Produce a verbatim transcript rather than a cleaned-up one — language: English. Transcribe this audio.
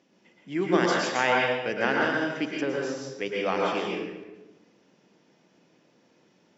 You must try banana fritters when you are here.